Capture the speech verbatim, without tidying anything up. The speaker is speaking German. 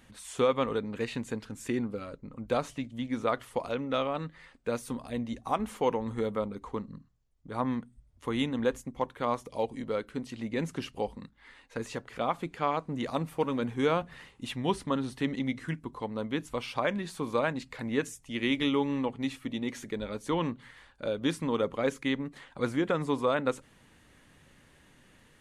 Servern oder den Rechenzentren sehen werden. Und das liegt, wie gesagt, vor allem daran, dass zum einen die Anforderungen höher werden der Kunden. Wir haben vorhin im letzten Podcast auch über künstliche Intelligenz gesprochen. Das heißt, ich habe Grafikkarten, die Anforderungen werden höher, ich muss meine Systeme irgendwie gekühlt bekommen. Dann wird es wahrscheinlich so sein, ich kann jetzt die Regelungen noch nicht für die nächste Generation äh, wissen oder preisgeben, aber es wird dann so sein, dass